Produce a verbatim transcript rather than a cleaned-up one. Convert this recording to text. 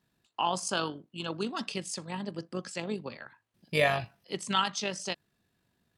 Also, you know, we want kids surrounded with books everywhere. Yeah. It's not just a